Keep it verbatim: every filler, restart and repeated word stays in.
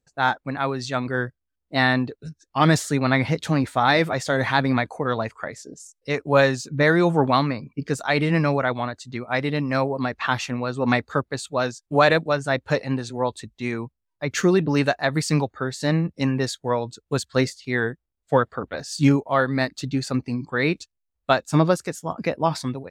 that when I was younger. And honestly, when I hit twenty-five, I started having my quarter life crisis. It was very overwhelming because I didn't know what I wanted to do. I didn't know what my passion was, what my purpose was, what it was I put in this world to do. I truly believe that every single person in this world was placed here for a purpose. You are meant to do something great, but some of us get, get lost on the way.